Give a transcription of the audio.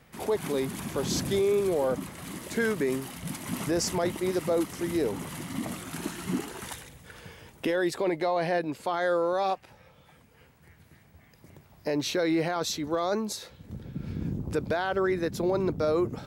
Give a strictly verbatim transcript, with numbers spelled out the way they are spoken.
quickly for skiing or tubing, this might be the boat for you. Gary's going to go ahead and fire her up and show you how she runs. The battery that's on the boat